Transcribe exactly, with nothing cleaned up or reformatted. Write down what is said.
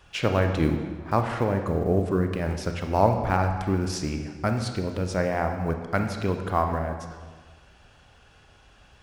shall I do? How shall I go over again such a long path through the sea, unskilled as I am with unskilled comrades?